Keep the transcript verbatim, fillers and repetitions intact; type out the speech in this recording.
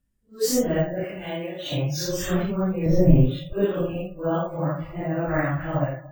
Lucinda, the companion of James, was twenty-one years of age, good-looking, well-formed, and of a brown color.